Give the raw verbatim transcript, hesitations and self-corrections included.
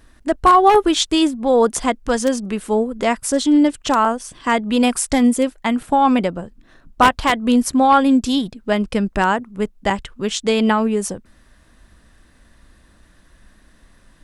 The power which these boards had possessed before the accession of Charles had been extensive and formidable, but had been small indeed when compared with that which they now usurp.